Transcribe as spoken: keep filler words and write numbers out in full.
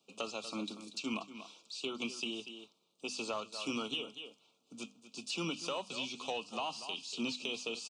it does have something to do with the tumor. So here we can see this is our tumor here. The, the tumor itself is usually called last stage. So in this case, there's